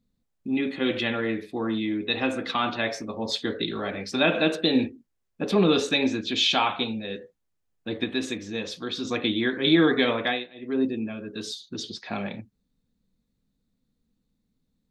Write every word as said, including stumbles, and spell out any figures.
new code generated for you that has the context of the whole script that you're writing. So that that's been that's one of those things that's just shocking that like that this exists versus like a year a year ago. Like I, I really didn't know that this this was coming.